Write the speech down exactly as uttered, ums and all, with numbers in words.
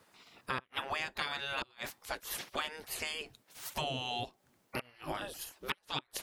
Uh, and we are going live for twenty-four hours. That's right,